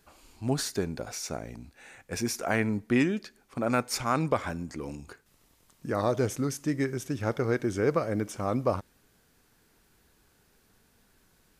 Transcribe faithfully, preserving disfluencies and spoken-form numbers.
muss denn das sein? Es ist ein Bild von einer Zahnbehandlung. Ja, das Lustige ist, ich hatte heute selber eine Zahnbehandlung.